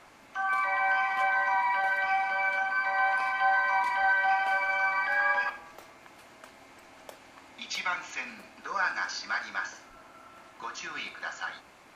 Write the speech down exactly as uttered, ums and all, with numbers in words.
いちばん線ドアが閉まります。ご注意ください。